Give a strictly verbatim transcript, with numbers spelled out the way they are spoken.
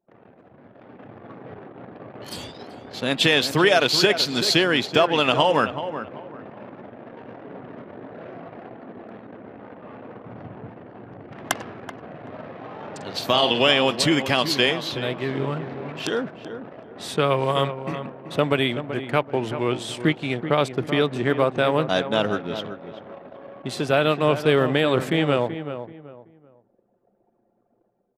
Sanchez, three out of six in the series, double and a homer. It's fouled away. oh two the count stays. Can I give you one? Sure, sure. So, um, somebody, the couples was streaking across the field. Did you hear about that one? I've not heard this one. He says, I don't know if they were male or female.